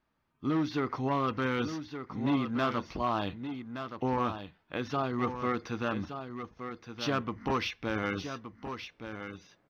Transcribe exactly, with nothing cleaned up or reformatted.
Loser koala bears Loser koala need bears not apply, need not apply, or as I refer to them, as I refer to them, Jeb Bush bears. Jeb Bush bears.